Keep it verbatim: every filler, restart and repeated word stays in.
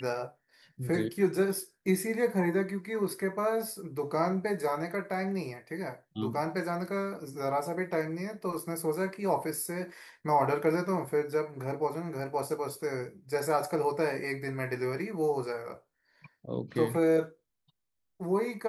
था। फिर जी। क्यों जस्ट इसीलिए खरीदा क्योंकि उसके पास दुकान पे जाने का टाइम नहीं है, ठीक है, हाँ। दुकान पे जाने का जरा सा भी टाइम नहीं है, तो उसने सोचा कि ऑफिस से मैं ऑर्डर कर देता हूँ, फिर जब घर पहुंचूंगा घर पहुंचते पहुंचते जैसे आजकल होता है एक दिन में डिलीवरी वो हो जाएगा। ओके। तो फिर वही